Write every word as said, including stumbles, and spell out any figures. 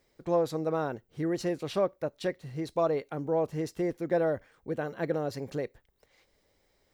Close on the man, he received a shock that checked his body and brought his teeth together with an agonizing clip.